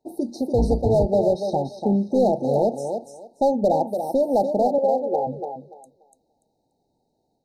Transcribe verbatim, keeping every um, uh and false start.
Fitxes de cabell de baixar conté errors, caldrà fer la prova online.